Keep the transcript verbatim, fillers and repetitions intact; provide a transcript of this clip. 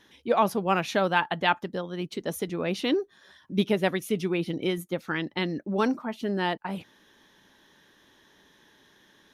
You also want to show that adaptability to the situation because every situation is different. And one question that I